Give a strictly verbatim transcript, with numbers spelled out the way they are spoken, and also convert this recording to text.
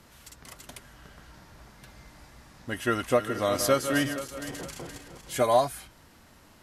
Make sure the truck is on accessory, shut off.